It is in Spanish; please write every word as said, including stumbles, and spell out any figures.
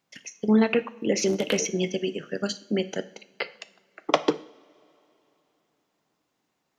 según la recopilación de reseñas de videojuegos Metacritic.